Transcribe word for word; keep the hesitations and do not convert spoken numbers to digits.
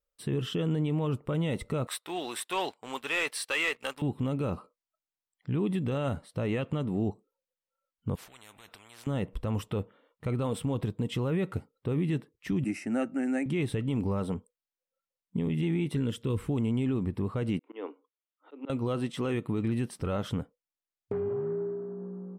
совершенно не может понять, как стул и стол умудряется стоять на двух ногах. Люди, да, стоят на двух. Но Фуня об этом не знает, потому что, когда он смотрит на человека, то видит чудище на одной ноге и с одним глазом. Неудивительно, что Фуня не любит выходить днем. Одноглазый человек выглядит страшно.